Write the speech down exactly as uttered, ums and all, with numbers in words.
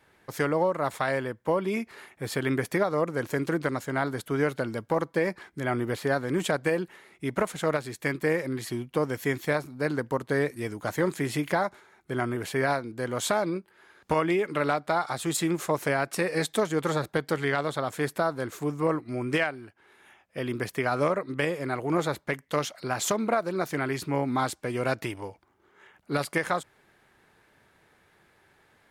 El sociólogo Raffaele Poli es el investigador del Centro Internacional de Estudios del Deporte de la Universidad de Neuchâtel y profesor asistente en el Instituto de Ciencias del Deporte y Educación Física de la Universidad de Lausanne. Poli relata a Swissinfo C H estos y otros aspectos ligados a la fiesta del fútbol mundial. El investigador ve en algunos aspectos la sombra del nacionalismo más peyorativo. Las quejas